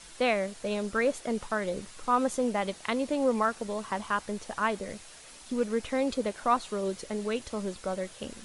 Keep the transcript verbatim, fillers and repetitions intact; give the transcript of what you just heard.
There, they embraced and parted, promising that if anything remarkable had happened to either, he would return to the crossroads and wait till his brother came.